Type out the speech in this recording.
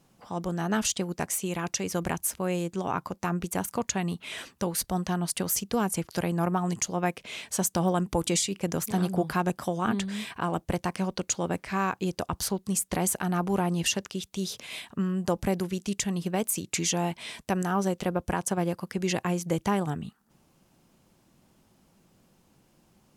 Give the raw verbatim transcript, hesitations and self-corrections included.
alebo na návštevu, tak si radšej zobrať svoje jedlo, ako tam byť zaskočený tou spontánnosťou situácie, v ktorej normálny človek sa z toho len poteší, keď dostane ku káve koláč, mm. ale pre takéhoto človeka je to absolútny stres a nabúranie všetkých tých m, dopredu vytýčených vecí. Čiže tam naozaj treba pracovať ako keby, že aj s detailami.